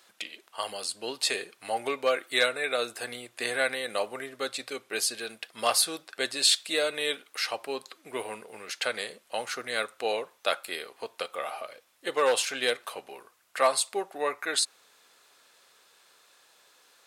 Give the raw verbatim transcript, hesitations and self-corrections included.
Hamas বলছে মঙ্গলবার ইরানের রাজধানী তেহরানে নবনির্বাচিত প্রেসিডেন্ট মাসুদ পেজেশকিয়ানের শপথ গ্রহণ অনুষ্ঠানে অংশ নেওয়ার পর তাকে হত্যা করা হয়। এবার অস্ট্রেলিয়ার খবর। Transport workers